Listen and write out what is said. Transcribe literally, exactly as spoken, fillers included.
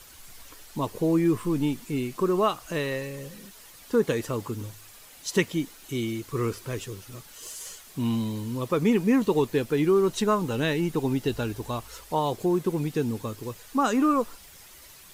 まあ、こういうふうに、これは、えー、豊田勲君の知的プロレス大賞ですが、うん、やっぱり見る、見るとこってやっぱりいろいろ違うんだね。いいとこ見てたりとか、ああ、こういうとこ見てんのかとか、まあいろいろ